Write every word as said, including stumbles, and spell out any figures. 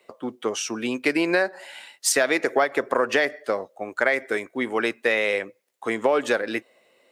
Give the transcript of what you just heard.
soprattutto su LinkedIn. Se avete qualche progetto concreto in cui volete coinvolgere le